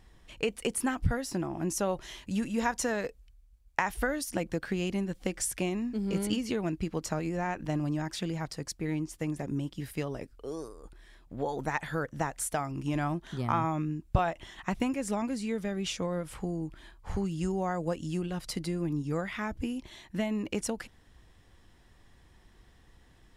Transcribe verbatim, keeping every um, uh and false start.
It's it's not personal. And so you, you have to, at first, like the creating the thick skin, mm-hmm. it's easier when people tell you that than when you actually have to experience things that make you feel like, ugh, whoa, that hurt, that stung, you know? Yeah. Um, but I think as long as you're very sure of who who you are, what you love to do, and you're happy, then it's okay.